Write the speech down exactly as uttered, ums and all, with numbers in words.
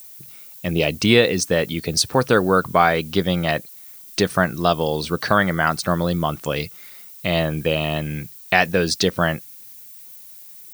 And the idea is that you can support their work by giving at different levels, recurring amounts, normally monthly. And then at those different